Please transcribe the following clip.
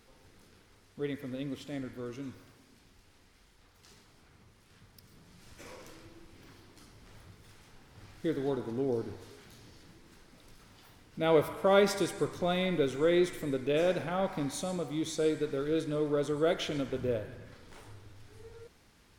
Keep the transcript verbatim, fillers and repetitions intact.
Reading from the English Standard Version. Hear the word of the Lord. Now, if Christ is proclaimed as raised from the dead, how can some of you say that there is no resurrection of the dead?